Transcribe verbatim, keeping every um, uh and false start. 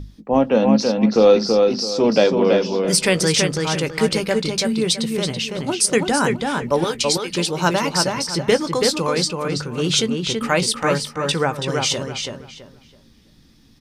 Important because, because it's so diverse. This translation project could take up to two years to finish, but once they're done, Balochi speakers will have access to biblical stories from creation to Christ's birth to Revelation.